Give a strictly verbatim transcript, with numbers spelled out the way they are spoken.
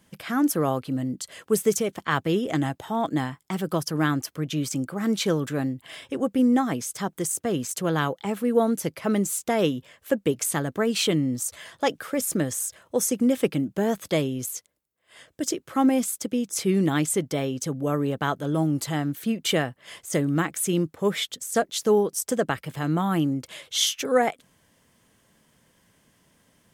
The counter-argument was that if Abby and her partner ever got around to producing grandchildren, it would be nice to have the space to allow everyone to come and stay for big celebrations, like Christmas or significant birthdays. But it promised to be too nice a day to worry about the long-term future, so Maxine pushed such thoughts to the back of her mind, stretched